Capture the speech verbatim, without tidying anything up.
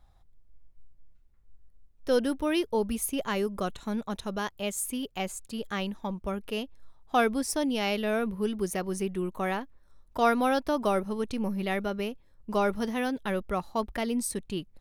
তদুপৰি অ'বিচি আয়োগ গঠন অথবা এছচি এছটি আইন সম্পৰ্কে সৰ্বোচ্চ ন্যায়ালয়ৰ ভুল বুজাবুজি দূৰ কৰা, কৰ্মৰত গৰ্ভৱতী মহিলাৰ বাবে গৰ্ভধাৰণ আৰু প্ৰসৱকালীন ছুটীক